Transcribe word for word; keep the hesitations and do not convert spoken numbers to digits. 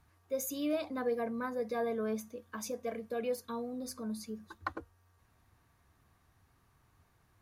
Decide navegar más allá del oeste, hacia territorios aún desconocidos.